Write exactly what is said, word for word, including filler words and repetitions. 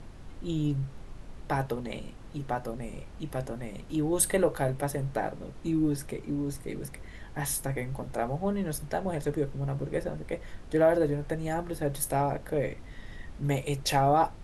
y patonee, y patonee, y patonee, y busque local para sentarnos, y busque, y busque, y busque, hasta que encontramos uno y nos sentamos. Él se pidió como una hamburguesa, no sé qué. Yo la verdad, yo no tenía hambre, o sea, yo estaba que me echaba